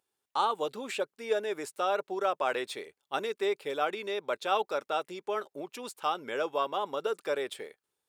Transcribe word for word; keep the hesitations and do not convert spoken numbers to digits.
આ વધુ શક્તિ અને વિસ્તાર પૂરા પાડે છે અને તે ખેલાડીને બચાવકર્તાથી પણ ઊંચું સ્થાન મેળવવામાં મદદ કરે છે.